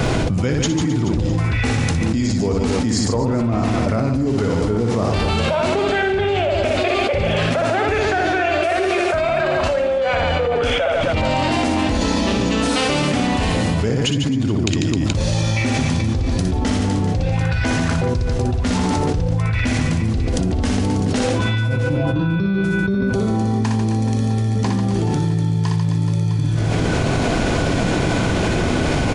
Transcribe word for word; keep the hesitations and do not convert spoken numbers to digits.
Večiti drugi. Izbor iz programa Radio Beograd dva. Večiti drugi.